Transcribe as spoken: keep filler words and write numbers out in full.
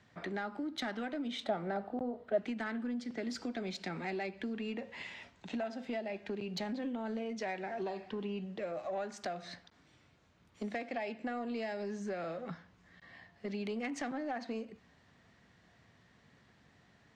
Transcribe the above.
నాకు చదవడం ఇష్టం, నాకు ప్రతి దాని గురించి తెలుసుకోవటం ఇష్టం. I like to read philosophy, I like to read general knowledge, I like to read all stuff. In fact right now only I was reading and someone asked me,